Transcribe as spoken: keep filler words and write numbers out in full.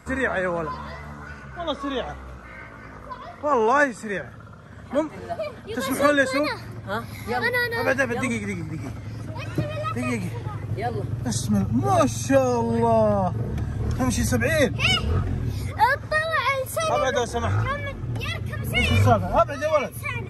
سريعة يا ولد، والله سريعة، والله سريعة. مم تسمحون لي اسوق؟ ها؟ يلا. أنا أنا. أبد دقيقة دقيقة دقيقة. دقيقة. يلا. بسم الله، ما شاء الله. تمشي سبعين. اطلع السريع. أبد لو سمحت. يركب سريع. وش السالفة؟ أبد يا ولد.